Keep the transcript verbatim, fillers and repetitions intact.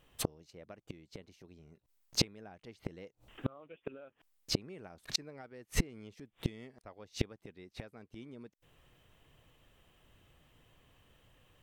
所写把就见的修个人，证明了这是的。哦，这是了。证明了，现在俺们这年学短，大伙西不的，加上第一年么。